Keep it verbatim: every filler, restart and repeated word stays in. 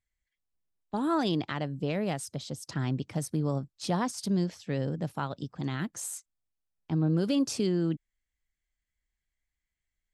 falling at a very auspicious time because we will have just moved through the fall equinox and we're moving to